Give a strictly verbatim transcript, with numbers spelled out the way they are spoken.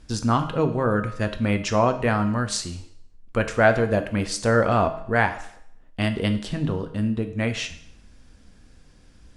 is not a word that may draw down mercy, but rather that may stir up wrath and enkindle indignation.